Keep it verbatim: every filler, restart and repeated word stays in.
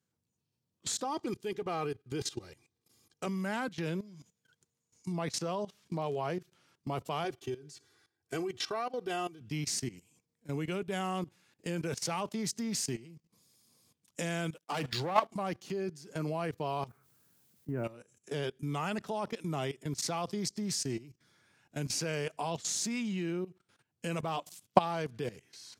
stop and think about it this way. Imagine myself, my wife, my five kids, and we travel down to D C and we go down into Southeast D C and I drop my kids and wife off, you know, at nine o'clock at night in Southeast D C and say, I'll see you in about five days.